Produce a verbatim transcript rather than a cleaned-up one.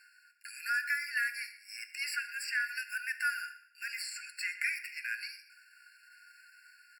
तँलाई लागि यति समस्या आउला भन्ने त मैले सोचेकै थिएन नि।